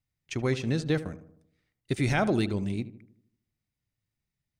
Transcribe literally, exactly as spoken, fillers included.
situation is different. If you have a legal need,